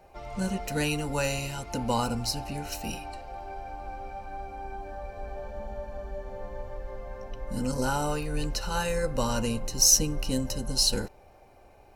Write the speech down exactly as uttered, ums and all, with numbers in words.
Let it drain away out the bottoms of your feet. And allow your entire body to sink into the surface.